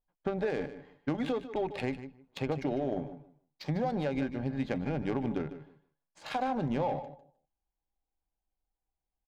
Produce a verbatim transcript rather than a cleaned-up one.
그런데 여기서 또 대, 제가 좀 중요한 이야기를 좀 해드리자면은, 여러분들, 사람은요